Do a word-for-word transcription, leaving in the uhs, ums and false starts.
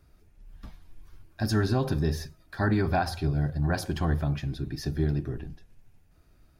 As a result of this, cardiovascular and respiratory functions would be severely burdened.